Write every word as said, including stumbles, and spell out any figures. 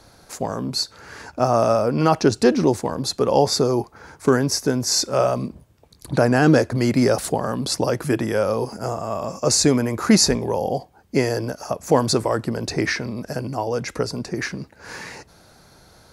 forms, uh, not just digital forms, but also, for instance, um, dynamic media forms like video uh, assume an increasing role in uh, forms of argumentation and knowledge presentation.